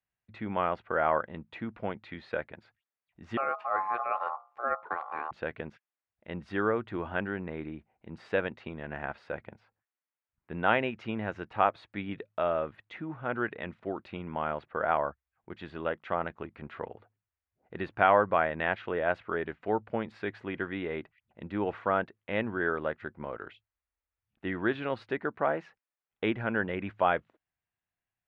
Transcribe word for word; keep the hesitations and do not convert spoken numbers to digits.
two miles per hour in two point two seconds, zero to seconds, and zero to one hundred eighty in seventeen and a half seconds. The nine eighteen has a top speed of two hundred fourteen miles per hour, which is electronically controlled. It is powered by a naturally aspirated four point six liter V eight and dual front and rear electric motors. The original sticker price, eight hundred eighty-five